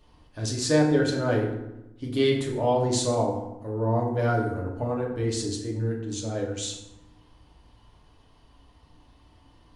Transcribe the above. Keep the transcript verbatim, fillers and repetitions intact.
As he sat there tonight, he gave to all he saw a wrong value, and upon it based his ignorant desires.